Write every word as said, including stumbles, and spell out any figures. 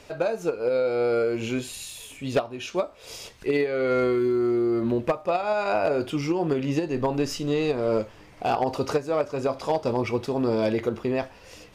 À la base, euh, je suis ardéchois et euh, mon papa euh, toujours me lisait des bandes dessinées euh, à, entre treize heures et treize heures trente avant que je retourne à l'école primaire.